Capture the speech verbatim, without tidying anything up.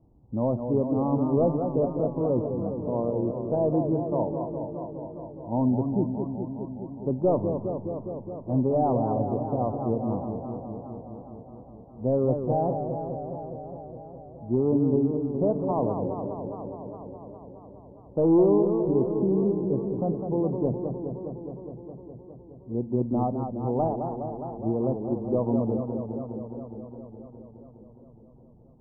North Vietnam rushed their preparations for a savage assault on the people, the government, and the allies of South Vietnam. Their attack during the Tet holiday failed to achieve its principal objective. It did not collapse the elected government.